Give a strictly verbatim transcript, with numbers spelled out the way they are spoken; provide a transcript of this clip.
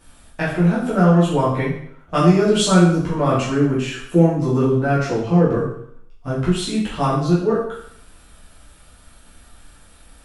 After half an hour's walking, on the other side of the promontory which formed the little natural harbor, I perceived Hans at work.